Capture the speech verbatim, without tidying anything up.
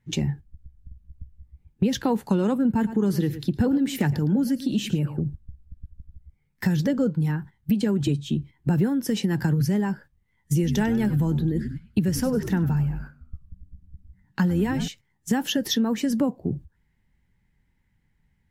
Gdzie? Mieszkał w kolorowym parku rozrywki, pełnym świateł, muzyki i śmiechu. Każdego dnia widział dzieci bawiące się na karuzelach, zjeżdżalniach wodnych i wesołych tramwajach. Ale Jaś zawsze trzymał się z boku.